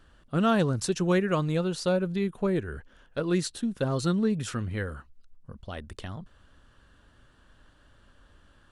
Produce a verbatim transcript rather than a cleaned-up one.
An island situated on the other side of the equator, at least two thousand leagues from here, replied the Count.